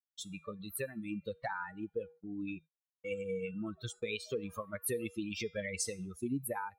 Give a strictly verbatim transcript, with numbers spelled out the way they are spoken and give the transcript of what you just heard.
di condizionamento tali per cui eh, molto spesso l'informazione finisce per essere liofilizzata